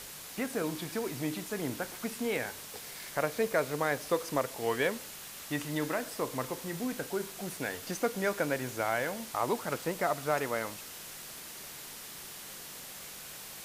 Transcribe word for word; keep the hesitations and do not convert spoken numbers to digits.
Специи лучше всего измельчить самим, так вкуснее. Хорошенько отжимает сок с моркови. Если не убрать сок, морковь не будет такой вкусной. Чеснок мелко нарезаю, а лук хорошенько обжариваем.